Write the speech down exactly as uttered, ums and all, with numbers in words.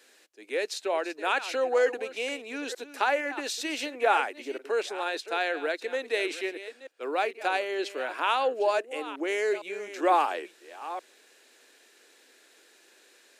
To get started, not sure where to begin? Use the Tire Decision Guide to get a personalized tire recommendation, the right tires for how, what, and where you drive.